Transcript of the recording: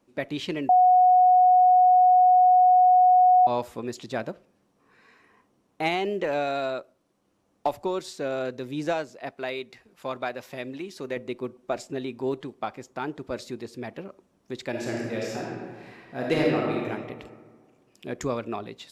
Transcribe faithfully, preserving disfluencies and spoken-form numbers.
petition and of uh, Mister Jadhav. And uh, of course, uh, the visas applied for by the family so that they could personally go to Pakistan to pursue this matter, which concerns their son. Uh, they have not been granted, uh, to our knowledge.